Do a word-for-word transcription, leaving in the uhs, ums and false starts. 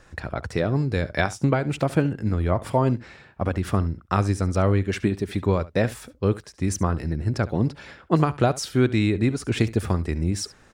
Charakteren der ersten beiden Staffeln in New York freuen, aber die von Aziz Ansari gespielte Figur Dev rückt diesmal in den Hintergrund und macht Platz für die Liebesgeschichte von Denise